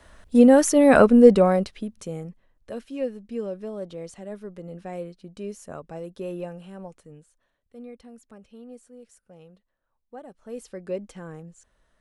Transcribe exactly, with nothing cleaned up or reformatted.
He no sooner opened the door and peeped in, though few of the Beulah villagers had ever been invited to do so by the gay young Hamiltons, than your tongue spontaneously exclaimed, "What a place for good times!"